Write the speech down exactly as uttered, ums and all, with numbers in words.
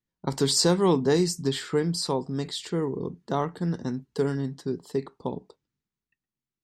After several days, the shrimp-salt mixture will darken and turn into a thick pulp.